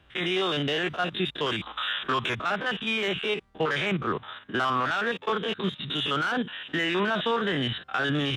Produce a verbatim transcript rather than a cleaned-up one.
querido vender el pacto histórico. Lo que pasa aquí es que, por ejemplo, la Honorable Corte Constitucional le dio unas órdenes al Ministerio